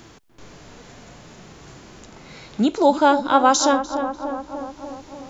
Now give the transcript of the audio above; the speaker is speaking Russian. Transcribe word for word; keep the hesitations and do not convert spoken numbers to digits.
неплохо а ваша